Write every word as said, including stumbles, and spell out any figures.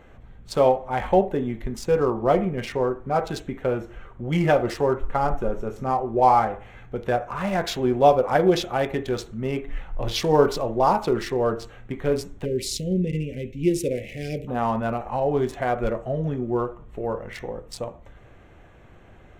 So I hope that you consider writing a short, not just because we have a short contest, that's not why, but that I actually love it. I wish I could just make a shorts, a lots of shorts, because there's so many ideas that I have now and that I always have that only work for a short. So